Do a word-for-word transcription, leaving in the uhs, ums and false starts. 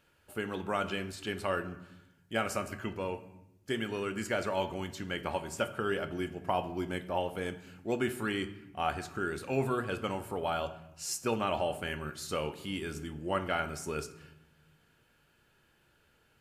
Famer LeBron James, James Harden, Giannis Antetokounmpo, Damian Lillard, these guys are all going to make the Hall of Fame. Steph Curry, I believe, will probably make the Hall of Fame. Will be free. Uh, his career is over, has been over for a while. Still not a Hall of Famer, so he is the one guy on this list.